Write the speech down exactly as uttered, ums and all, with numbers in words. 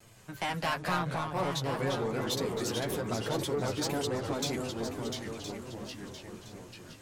F M dot com. Products not available in every state. Visit F M dot com to allow discounts may apply to you.